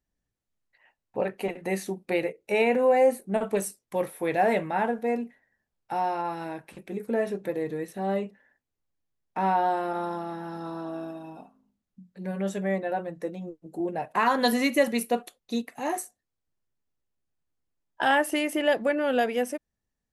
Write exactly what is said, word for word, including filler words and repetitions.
Porque de superhéroes, no, pues por fuera de Marvel, ah, ¿qué película de superhéroes hay? Ah, no, no se me viene a la mente ninguna. Ah, no sé si te has visto Kick-Ass. Ah, sí, sí, la, bueno, la vi hace